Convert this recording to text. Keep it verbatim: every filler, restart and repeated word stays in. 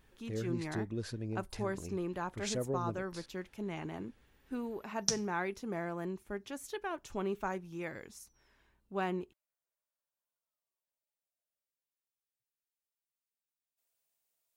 There Junior, he stood listening of course named after his father, minutes. Richard Cunanan, who had been married to Marilyn for just about twenty-five years when